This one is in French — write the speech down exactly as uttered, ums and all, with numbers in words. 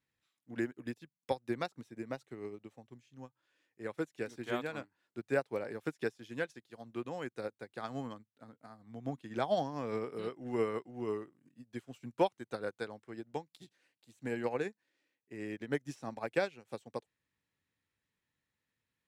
où les, où les types portent des masques, mais c'est des masques de fantômes chinois. Et en fait, ce qui est assez théâtre, génial, ouais. de théâtre, voilà. Et en fait, ce qui est assez génial, c'est qu'ils rentrent dedans et t'as, t'as carrément un, un, un moment qui est hilarant, hein, euh, mmh. où, euh, où euh, ils défoncent une porte et t'as, la, t'as l'employé de banque qui, qui se met à hurler. Et les mecs disent c'est un braquage, enfin son patron.